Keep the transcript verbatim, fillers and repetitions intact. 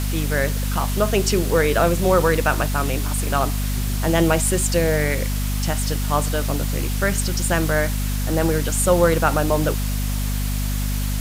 fever, cough, nothing too worried. I was more worried about my family and passing it on. Mm-hmm. And then my sister tested positive on the thirty-first of December, and then we were just so worried about my mum that